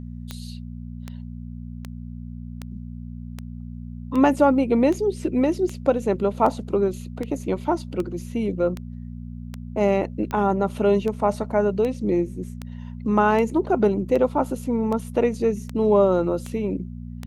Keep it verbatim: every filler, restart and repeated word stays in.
Mas, ó, amiga, mesmo se, mesmo se, por exemplo, eu faço progressiva, porque assim, eu faço progressiva, é, a- na franja eu faço a cada dois meses. Mas no cabelo inteiro eu faço assim umas três vezes no ano, assim.